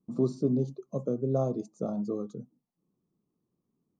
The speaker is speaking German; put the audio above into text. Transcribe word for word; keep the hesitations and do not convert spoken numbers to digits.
wusste nicht, ob er beleidigt sein sollte.